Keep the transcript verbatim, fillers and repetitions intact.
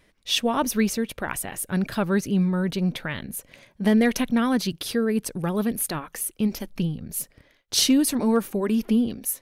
Schwab's research process uncovers emerging trends. Then their technology curates relevant stocks into themes. Choose from over forty themes.